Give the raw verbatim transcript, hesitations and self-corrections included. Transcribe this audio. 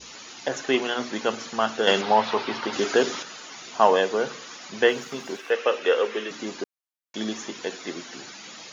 As criminals become smarter and more sophisticated, however, banks need to step up their ability to illicit activity.